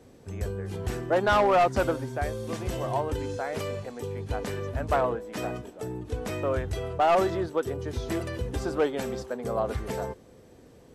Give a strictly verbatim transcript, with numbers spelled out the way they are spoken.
Right now we're outside of the science building where all of the science and chemistry classes and biology classes are. So if biology is what interests you, this is where you're going to be spending a lot of your time.